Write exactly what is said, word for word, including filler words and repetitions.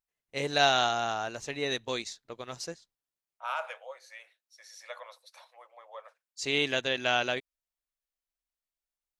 Es la, la serie de Boys, ¿lo conoces? Ah, The Boys, sí. Sí, sí, sí, la conozco. Está muy, muy buena. Sí, la, la, la